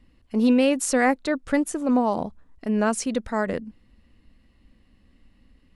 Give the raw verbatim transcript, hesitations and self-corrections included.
And he made Sir Ector prince of them all, and thus he departed.